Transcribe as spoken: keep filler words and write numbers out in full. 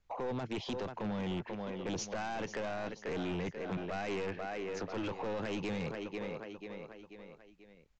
juegos más viejitos como el como el, el StarCraft, el Empire, esos fueron los juegos ahí que me